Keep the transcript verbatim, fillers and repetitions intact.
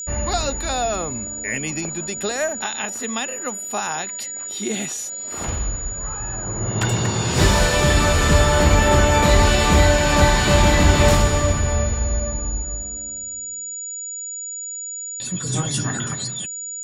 Welcome! Anything to declare? Uh, as a matter of fact, yes.